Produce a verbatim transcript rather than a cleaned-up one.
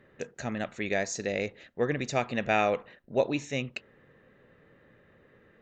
coming up for you guys today. We're going to be talking about what we think